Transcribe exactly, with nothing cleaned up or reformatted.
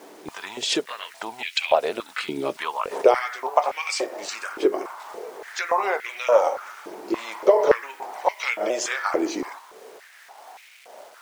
သတင်းရှစ်ပတ်လောက်တိုးမြင့်ထားပါတယ်လို့ခင်ကပြောပါတယ်ဒါကျွန်တော်ပထမအဆင့်ပြီးစီးတာဖြစ်ပါတယ်ကျွန်တော်ရဲ့လုပ်ငန်းဒီကောက်ခံလို့ကောက်ခံနေစေအားရှိတယ်